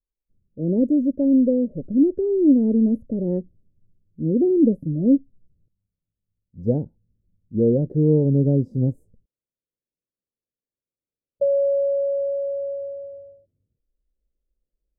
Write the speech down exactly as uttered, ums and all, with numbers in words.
同じ時間で他の会議がありますから、にばんですね。じゃあ、予約をお願いします。